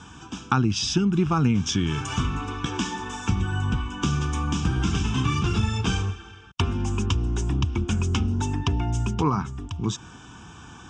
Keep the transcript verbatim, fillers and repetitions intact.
Alexandre Valente. Olá, você...